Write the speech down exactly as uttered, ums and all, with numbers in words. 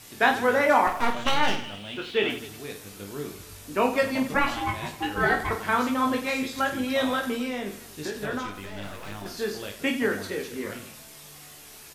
That's where they are, outside the city. Width of the roof. Don't get the impression they're pounding on the gates, let me in, let me in. They're not. This is figurative here.